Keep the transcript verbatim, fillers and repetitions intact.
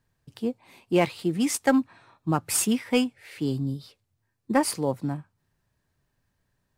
и архивистом Мапсихой Феней. Дословно.